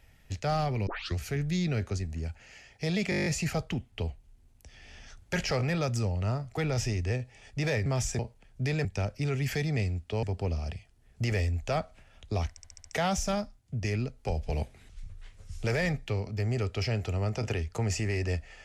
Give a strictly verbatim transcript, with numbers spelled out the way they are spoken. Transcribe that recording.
il tavolo, offre il vino e così via. È lì che si fa tutto. Perciò nella zona quella sede diventa il riferimento popolare, diventa la Casa del Popolo. L'evento del milleottocentonovantatré, come si vede,